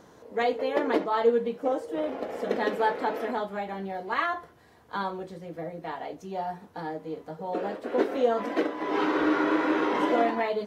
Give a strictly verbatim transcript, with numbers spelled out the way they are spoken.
right there. My body would be close to it. Sometimes laptops are held right on your lap, um, which is a very bad idea. Uh, the, the whole electrical field is going right into